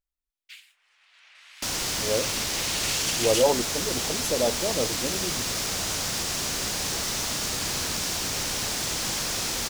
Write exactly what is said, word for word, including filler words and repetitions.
Ouais. Ou alors le premier, le premier ça allait à faire, mais avec bien aimé du coup.